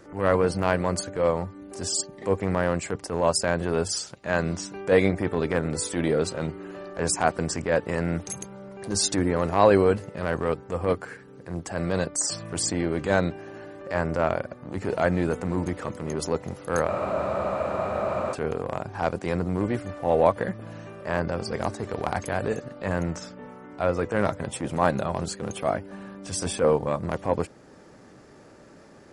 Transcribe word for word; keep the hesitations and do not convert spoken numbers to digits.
where I was nine months ago, just booking my own trip to Los Angeles and begging people to get into studios, and I just happened to get in the studio in Hollywood, and I wrote the hook in ten minutes for See You Again, and uh, because I knew that the movie company was looking for uh, to uh, have at the end of the movie from Paul Walker, and I was like, I'll take a whack at it, and I was like, they're not going to choose mine though, I'm just going to try, just to show uh, my publisher.